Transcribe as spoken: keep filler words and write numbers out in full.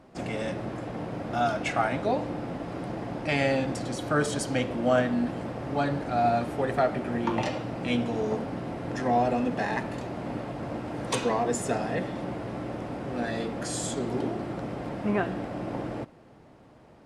To get a triangle, and to just first just make one one uh, forty-five degree angle, draw it on the back, the broadest side, like so. Hang on.